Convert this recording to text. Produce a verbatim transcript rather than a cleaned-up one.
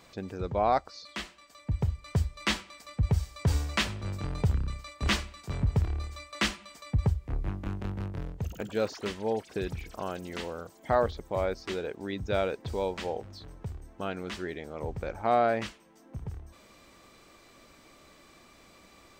into the box. Adjust the voltage on your power supply so that it reads out at twelve volts. Mine was reading a little bit high.